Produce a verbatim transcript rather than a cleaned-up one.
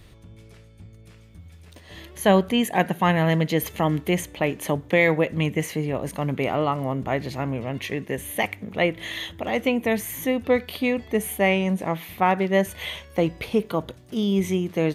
So these are the final images from this plate, so bear with me, this video is going to be a long one by the time we run through this second plate, but I think they're super cute. The sayings are fabulous, they pick up easy, there's